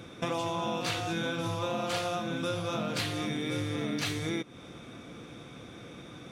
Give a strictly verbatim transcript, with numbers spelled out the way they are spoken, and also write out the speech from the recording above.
را دلبرم ببری